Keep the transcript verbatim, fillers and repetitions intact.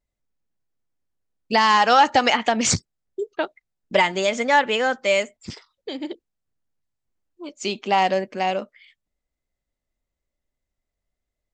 Claro, hasta me, hasta me... Brandy y el señor Bigotes. Sí, claro, claro.